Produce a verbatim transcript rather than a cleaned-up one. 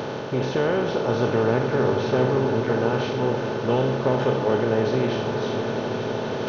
He serves as a director of several international non-profit organizations.